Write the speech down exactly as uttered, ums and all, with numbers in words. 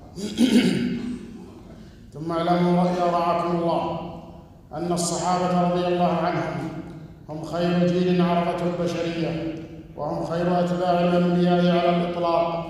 ثم اعلموا رعاكم الله أن الصحابة رضي الله عنهم هم خير جيل عرفته البشرية، وهم خير أتباع الأنبياء على الإطلاق،